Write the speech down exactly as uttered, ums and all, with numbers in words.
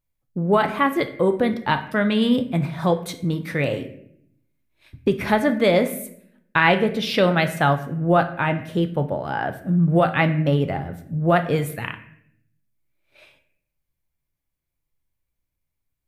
What has it opened up for me and helped me create? Because of this, I get to show myself what I'm capable of and what I'm made of. What is that?